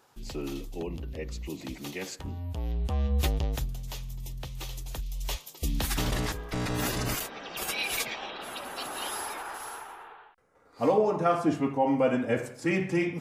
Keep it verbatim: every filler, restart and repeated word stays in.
und exklusiven Gästen. Hallo und herzlich willkommen bei den F C Theken